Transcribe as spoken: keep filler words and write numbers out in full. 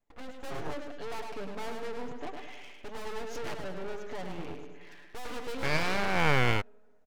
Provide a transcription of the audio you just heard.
Esta es la que más me gusta y me gusta la de los carriles.